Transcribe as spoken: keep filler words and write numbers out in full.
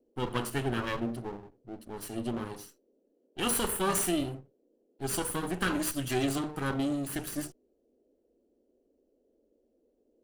Não, pode terminar, é muito bom. Muito bom, seria demais. Eu sou fã, assim... Eu sou fã vitalício do Jason. Pra mim, você precisa